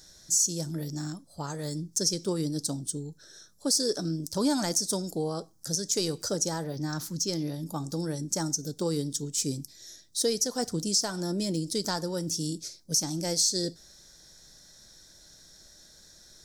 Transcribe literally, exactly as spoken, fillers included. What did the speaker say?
西洋人啊、华人这些多元的种族，或是嗯，同样来自中国，可是却有客家人啊、福建人、广东人这样子的多元族群。所以这块土地上呢，面临最大的问题，我想应该是